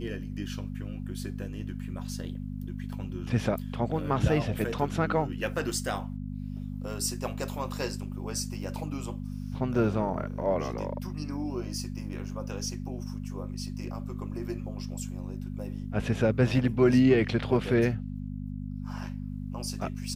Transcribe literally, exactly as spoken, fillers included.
la Ligue des Champions que cette année depuis Marseille, depuis trente-deux ans. C'est ça. Tu te rends compte, Marseille, euh, là, ça fait, fait trente-cinq ans. Il n'y a pas de star. Euh, c'était en quatre-vingt-treize, donc ouais, c'était il y a trente-deux ans. trente-deux ans, ouais. Oh là là. J'étais tout minot et c'était, je m'intéressais pas au foot, tu vois, mais c'était un peu comme l'événement, je m'en souviendrai toute ma vie. Ah, c'est ça, Basile Boli avec le trophée. Ouais. Non, c'était ah. puissant.